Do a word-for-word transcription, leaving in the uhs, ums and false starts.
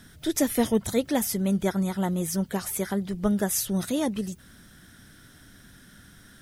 Tout à fait retrait que la semaine dernière, la maison carcérale de Bangassou réhabilitée.